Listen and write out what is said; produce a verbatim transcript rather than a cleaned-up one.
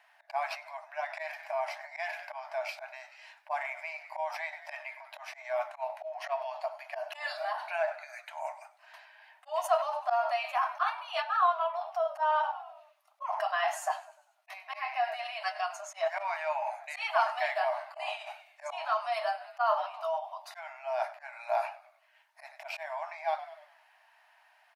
taisin kun minä kertaa, kertoa tästä, niin pari viikkoa sitten, niin kun tosiaan tuo puusavotta, mikä tuolla näkyy tuolla. Puusavottaa teit ja, ai niin, ja mä oon ollut tuota Pulkkamäessä. Niin. Mehän käytiin Liinan kanssa siellä. Joo, joo. Niin siinä on meidän, niin, joo. Siinä on meidän talvitouhut. Kyllä, kyllä. Että se on ihan